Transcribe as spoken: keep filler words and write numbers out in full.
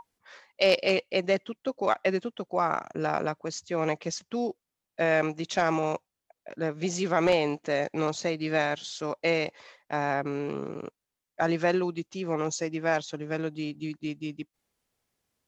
E, e, ed, è tutto qua, ed è tutto qua la, la questione, che se tu ehm, diciamo visivamente non sei diverso e ehm, a livello uditivo non sei diverso, a livello di, di, di, di, di